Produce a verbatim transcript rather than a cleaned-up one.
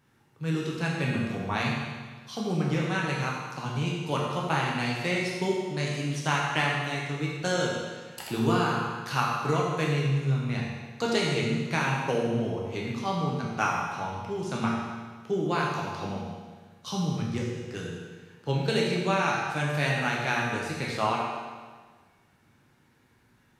ไม่รู้ทุกท่านเป็นเหมือนผมไหมข้อมูลมันเยอะมากเลยครับตอนนี้กดเข้าไปใน Facebook ใน Instagram ใน Twitter หรือว่าขับรถไปในเมืองเนี่ยก็จะเห็นการโปรโมทเห็นข้อมูลต่างๆของผู้สมัครผู้ว่ากทม.ข้อมูลมันเยอะเกินผมก็เลยคิดว่าแฟนๆรายการ The Secret Sauce